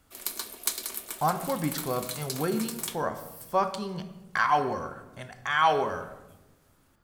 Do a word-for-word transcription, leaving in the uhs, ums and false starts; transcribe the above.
Encore Beach Club and waiting for a fucking hour. An hour.